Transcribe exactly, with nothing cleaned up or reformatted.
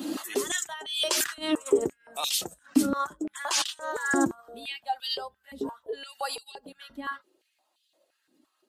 Me a girl with low pressure, love what you a give me can.